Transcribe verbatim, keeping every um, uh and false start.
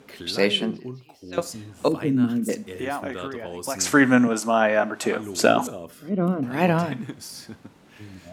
Conversation. Und großen so Weihnachtselfen yeah, I da agree. draußen. Lex Friedman was my number two. So. Right on, right on.